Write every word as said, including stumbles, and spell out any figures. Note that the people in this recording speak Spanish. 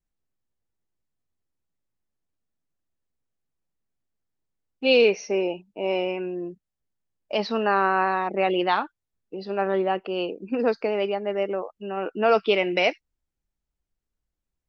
Sí, sí, em, es una realidad, es una realidad que los que deberían de verlo no, no lo quieren ver.